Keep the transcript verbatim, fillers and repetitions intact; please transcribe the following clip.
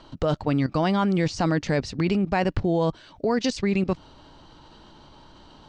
book when you're going on your summer trips, reading by the pool, or just reading before